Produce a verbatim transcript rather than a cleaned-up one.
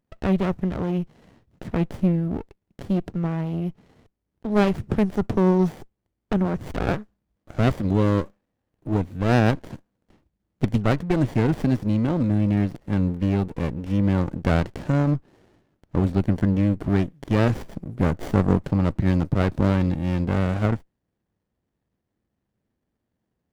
I definitely try to keep my life principles a North Star. Awesome. Well, with that, if you'd like to be on the show, send us an email, millionaires unveiled at gmail dot com. Always looking for new great guests. We've got several coming up here in the pipeline, and uh, how to